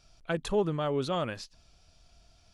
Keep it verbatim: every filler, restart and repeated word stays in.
I told him I was honest.